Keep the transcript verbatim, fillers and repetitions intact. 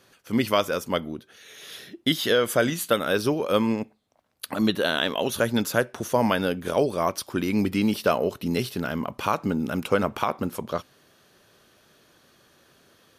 Für mich war es erstmal gut. Ich äh, verließ dann also ähm, mit äh, einem ausreichenden Zeitpuffer meine Grauratskollegen, mit denen ich da auch die Nächte in einem Apartment, in einem tollen Apartment verbracht.